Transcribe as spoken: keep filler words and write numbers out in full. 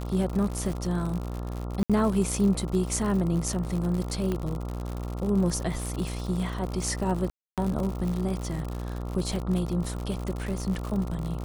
He had not sat down, and now he seemed to be examining something on the table, almost as if he had discovered an unopened letter which had made him forget the present company.